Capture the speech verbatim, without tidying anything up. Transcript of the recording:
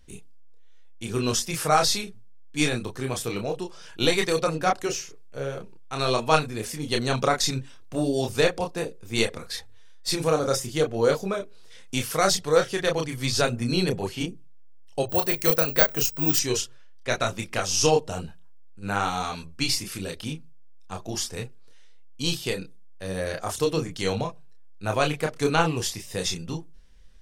Η γνωστή φράση, πήρε το κρίμα στο λαιμό του, λέγεται όταν κάποιος ε, αναλαμβάνει την ευθύνη για μια πράξη που ουδέποτε διέπραξε. Σύμφωνα με τα στοιχεία που έχουμε, η φράση προέρχεται από τη Βυζαντινή εποχή, οπότε και όταν κάποιος πλούσιος καταδικαζόταν να μπει στη φυλακή, ακούστε, είχε ε, αυτό το δικαίωμα να βάλει κάποιον άλλο στη θέση του